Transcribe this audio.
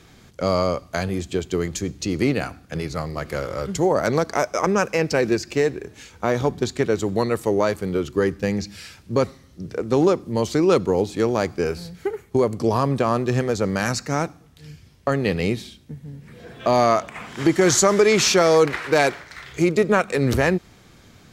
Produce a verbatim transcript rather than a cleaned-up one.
Uh, and he's just doing T V now, and he's on like a, a tour. And look, I, I'm not anti this kid. I hope this kid has a wonderful life and does great things. But the li mostly liberals, you'll like this, who have glommed onto him as a mascot are ninnies. Mm-hmm. uh, because somebody showed that he did not invent